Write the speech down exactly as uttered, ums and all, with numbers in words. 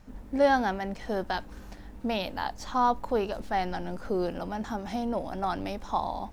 เรื่องอ่ะมันคือแบบเมดอะชอบคุยกับแฟนตอนกลางคืนแล้วมันทำให้หนูนอนไม่พอ